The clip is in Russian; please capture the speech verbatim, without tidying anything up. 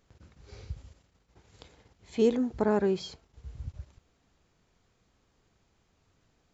фильм про рысь